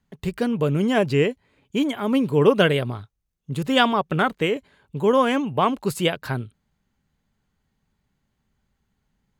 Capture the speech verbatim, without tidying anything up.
ᱴᱷᱤᱠᱟᱹᱱ ᱵᱟᱹᱱᱩᱧᱟ ᱡᱮ ᱤᱧ ᱟᱢᱤᱧ ᱜᱚᱲᱚ ᱫᱟᱲᱮᱭᱟᱢᱟ ᱡᱩᱫᱤ ᱟᱢ ᱟᱯᱱᱟᱨ ᱛᱮ ᱜᱚᱲᱚ ᱮᱢ ᱵᱟᱢ ᱠᱩᱥᱤᱭᱟᱜ ᱠᱷᱟᱱ ᱾